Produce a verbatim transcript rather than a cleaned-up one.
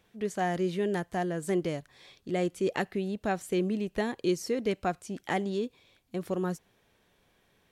de sa région natale Zender. Il a été accueilli par ses militants et ceux des partis alliés. Information